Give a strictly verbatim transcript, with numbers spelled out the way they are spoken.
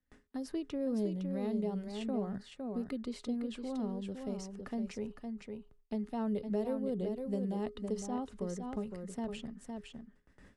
As we drew As in we drew and ran in down and the ran shore, down shore, we could distinguish, we could distinguish well the face of the country, country, and found it and better found wooded it better than wooded that to the southward of Point Conception. Conception.